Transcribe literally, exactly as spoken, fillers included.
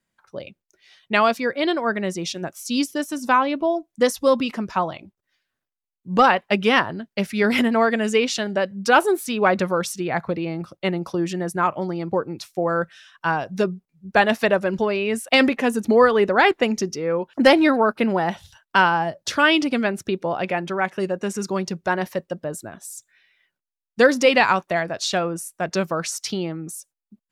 Now, if you're in an organization that sees this as valuable, this will be compelling. But again, if you're in an organization that doesn't see why diversity, equity, and, and inclusion is not only important for uh, the benefit of employees and because it's morally the right thing to do, then you're working with uh, trying to convince people, again, directly that this is going to benefit the business. There's data out there that shows that diverse teams